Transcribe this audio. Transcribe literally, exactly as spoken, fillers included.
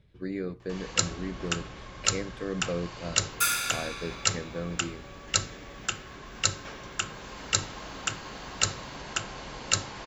reopen and rebuild Cantor Bopha by the Cambodians.